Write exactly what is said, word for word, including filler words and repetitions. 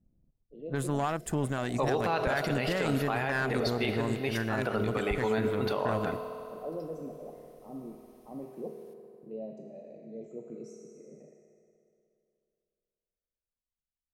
There's a lot of tools now that you can, like, back in the day, you didn't have the ability to go on the internet and look at pictures of acrylic. الأول لازم أبقى عامل عامل كلوك اللي هي تبقى اللي هي الكلوك الاس